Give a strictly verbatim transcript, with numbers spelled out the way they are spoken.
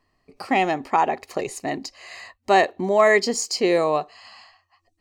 cram and product placement, but more just to